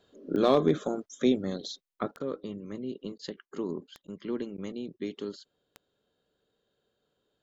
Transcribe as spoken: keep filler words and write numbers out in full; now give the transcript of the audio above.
Larviform females occur in many insect groups, including many beetle species.